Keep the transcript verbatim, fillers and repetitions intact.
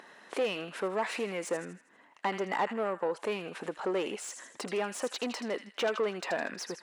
thing for ruffianism and an admirable thing for the police to be on such intimate juggling terms with